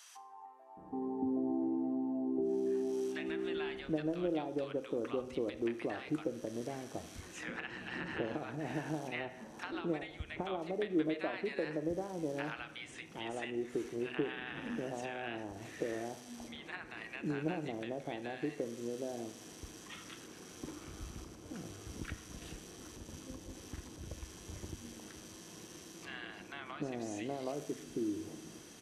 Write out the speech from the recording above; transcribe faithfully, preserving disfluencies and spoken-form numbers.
ดังนั้นเวลาโยมดังนั้นเวลาโยมจะตรวจโยมตรวจดูกรอบที่เป็นไปไม่ได้ก่อนใช่ไหมถ้าเราไม่ได้อยู่ในกรอบที่เป็นไปไม่ได้ที่เป็นไปไม่ได้เนี่ยนะเรามีสิทธิ์เรามีสิทธิ์มีสิทธิ์ใช่ไหมมีหน้าไหนมีหน้าไหนหน้าฐานะที่เป็นไปไม่ได้หน้าร้อยสิบสี่